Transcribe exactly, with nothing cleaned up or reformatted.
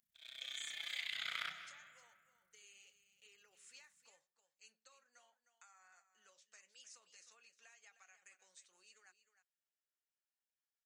En torno a los permisos de sol y playa para reconstruir una